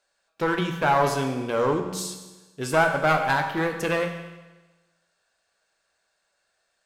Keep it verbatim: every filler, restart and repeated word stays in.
thirty thousand nodes. Is that about accurate today?